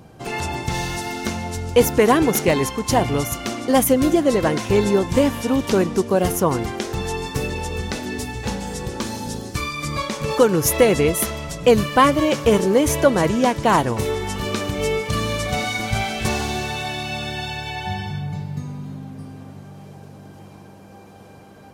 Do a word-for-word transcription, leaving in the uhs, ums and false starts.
Esperamos que al escucharlos, la semilla del Evangelio dé fruto en tu corazón. Con ustedes, el Padre Ernesto María Caro.